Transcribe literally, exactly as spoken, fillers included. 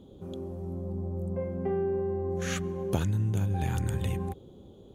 spannender Lernerlebnis.